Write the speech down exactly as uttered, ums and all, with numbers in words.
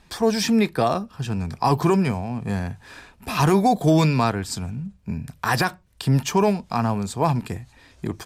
풀어주십니까? 하셨는데 아 그럼요. 예, 바르고 고운 말을 쓰는 음, 아작 김초롱 아나운서와 함께 이걸